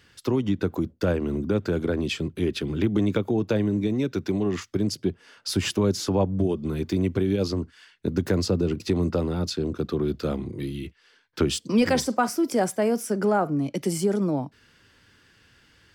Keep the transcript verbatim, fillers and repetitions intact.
строгий такой тайминг, да, ты ограничен этим. Либо никакого тайминга нет, и ты можешь, в принципе, существовать свободно, и ты не привязан до конца даже к тем интонациям, которые там. И, то есть, Мне кажется, по сути, остается главное – это зерно.